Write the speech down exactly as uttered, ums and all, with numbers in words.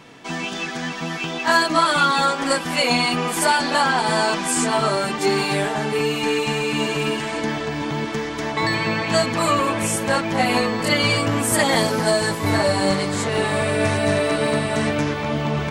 Among the things I love so dearly, the books, the paintings, and the furniture.